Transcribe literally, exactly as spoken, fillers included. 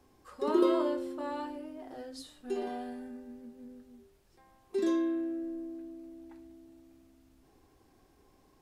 qualify as friends.